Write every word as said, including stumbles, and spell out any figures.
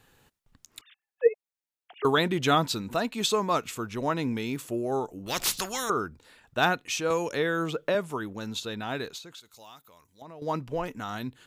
Randy Johnson, thank you so much for joining me for What's the Word? That show airs every Wednesday night at six o'clock on one oh one point nine